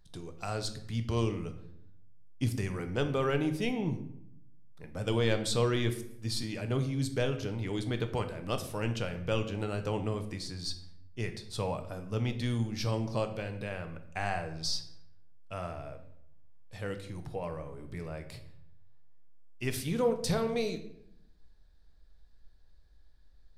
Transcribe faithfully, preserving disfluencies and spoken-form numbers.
to ask people if they remember anything. And by the way, I'm sorry if this is, I know he was Belgian, he always made a point, I'm not French, I am Belgian, and I don't know if this is it. So uh, let me do Jean-Claude Van Damme as uh, Hercule Poirot. It would be like, if you don't tell me